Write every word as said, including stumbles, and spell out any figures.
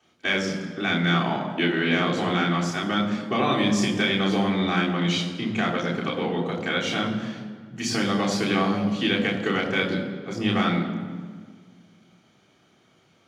Ez lenne a jövője az online-nal szemben. Valamilyen szinten én az online-ban is inkább ezeket a dolgokat keresem. Viszonylag az, hogy a híreket követed, az nyilván